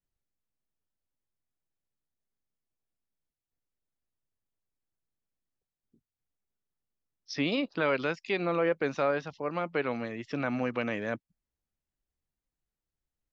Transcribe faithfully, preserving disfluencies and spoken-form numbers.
Sí, la verdad es que no lo había pensado de esa forma, pero me diste una muy buena idea.